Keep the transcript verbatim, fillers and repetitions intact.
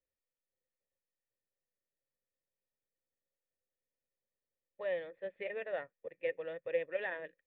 Bueno, eso sí es verdad, porque por, lo- por ejemplo la,